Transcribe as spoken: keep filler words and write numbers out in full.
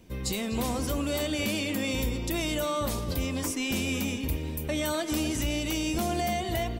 Jimmo Zongwelli, Tweedo, Timothy, a young easy go let